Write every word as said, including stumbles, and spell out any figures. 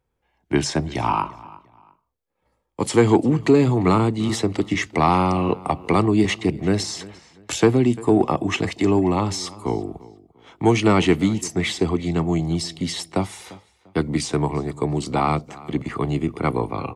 Byl jsem já. Od svého útlého mládí jsem totiž plál a planu ještě dnes převelikou a ušlechtilou láskou. Možná, že víc, než se hodí na můj nízký stav, jak by se mohlo někomu zdát, kdybych o ní vypravoval.